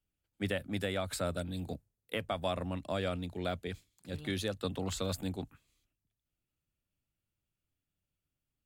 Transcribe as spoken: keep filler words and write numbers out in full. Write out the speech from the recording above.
miten, miten jaksaa tämän niin kuin epävarman ajan niin kuin läpi. Kyllä. Että kyllä sieltä on tullut sellaista niin kuin